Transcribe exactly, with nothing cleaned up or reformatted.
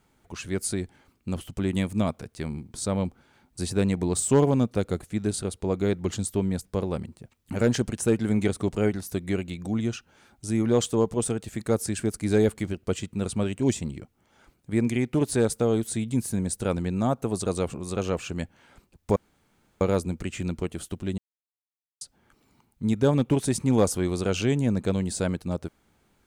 Швеции на вступление в НАТО. Тем самым заседание было сорвано, так как Фидesz располагает большинством мест в парламенте. Раньше представитель венгерского правительства Георгий Гульяш заявлял, что вопрос ратификации шведской заявки предпочтительно рассмотреть осенью. Венгрия и Турция оставаются единственными странами НАТО, возражавшими по разным причинам против вступления. Недавно Турция сняла свои возражения накануне саммита НАТО